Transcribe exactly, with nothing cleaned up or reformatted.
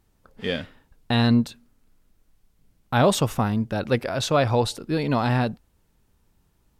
Yeah. And I also find that, like, so I host, you know, I had